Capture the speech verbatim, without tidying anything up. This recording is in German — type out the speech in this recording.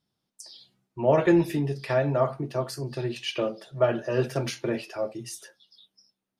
Morgen findet kein Nachmittagsunterricht statt, weil Elternsprechtag ist.